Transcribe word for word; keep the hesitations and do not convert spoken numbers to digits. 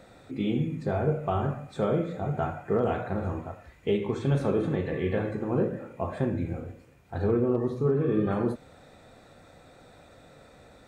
তিন চার পাঁচ ছয় সাত আট টোটাল আটখানা সংখ্যা। এই কোশ্চেনের সলিউশন এটা এটা হচ্ছে তোমাদের অপশান ডি হবে। আশা করি তোমরা বুঝতে পেরেছো। যদি না বুঝতে